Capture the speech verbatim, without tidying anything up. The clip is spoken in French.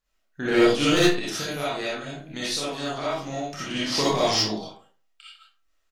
Leur durée est très variable, mais survient rarement plus d'une fois par jour.